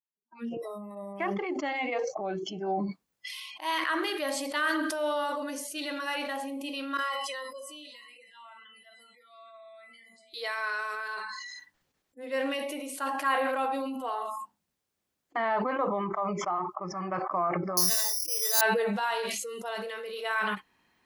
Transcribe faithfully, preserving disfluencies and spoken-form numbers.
Che Quello- altri generi ascolti tu? Eh, a me piace tanto come stile magari da sentire in macchina, così il reggaeton mi dà proprio energia, mi permette di staccare proprio un po'. Eh, quello pompa un sacco, sono d'accordo. Eh, sì, ti dà quel vibes un po' latinoamericano.